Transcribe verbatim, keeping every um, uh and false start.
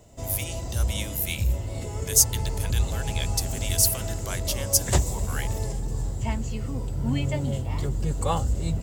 V W V. This independent learning activity is funded by Janssen Incorporated. 잠시 후 우회전입니다. 웃길까? 이